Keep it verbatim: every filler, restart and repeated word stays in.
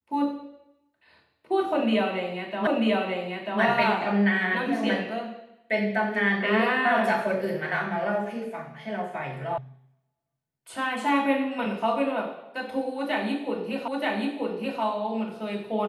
พูด พูดคนเดียว อะไรอย่างเงี้ย แต่ ว่า คนเดียว อะไรอย่างเงี้ย แต่ วเหมือ่น า เป็นตำนานน้ที่ำเสียง มัน ก็ เป็นตำนาน เปอ็นเรื่องเล่าจากา คนอื่นมา แล้วเอามาเล่าให้ฟัง ให้เราฟังอีกรอบ ใช่ ๆ เป็น เหมือนเขาเป็นแบบกระทู้จากญี่ปุ่น ที่เขา จากญี่ปุ่นที่เขาเหมือนเคยโพสต์